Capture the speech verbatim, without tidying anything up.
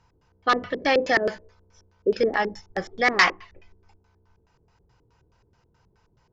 Fried potatoes, eaten as a snack.